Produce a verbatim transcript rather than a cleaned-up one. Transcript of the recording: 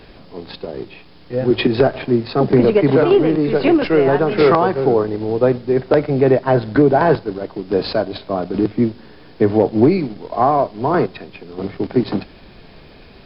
on stage, yeah. which is actually something that people don't really don't, true, they don't try for anymore. They, if they can get it as good as the record, they're satisfied. But if you, if what we, our, my intention, I'm sure Pete's intention,